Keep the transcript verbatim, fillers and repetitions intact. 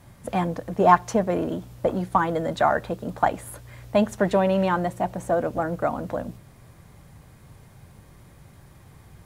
and the activity that you find in the jar taking place. Thanks for joining me on this episode of Learn, Grow, and Bloom.